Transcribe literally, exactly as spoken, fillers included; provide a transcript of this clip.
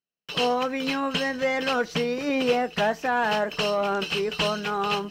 Ovinho bebelo si e casar con pijonom.